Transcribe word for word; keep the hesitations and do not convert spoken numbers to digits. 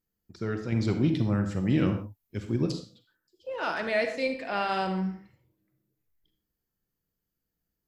there are things that we can learn from you if we listened. Yeah, I mean, I think, um,